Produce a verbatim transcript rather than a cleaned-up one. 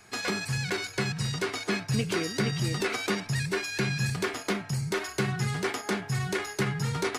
Nikhil Nikhil